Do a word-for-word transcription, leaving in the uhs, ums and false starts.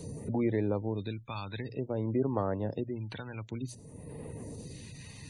seguire il lavoro del padre e va in Birmania ed entra nella polizia.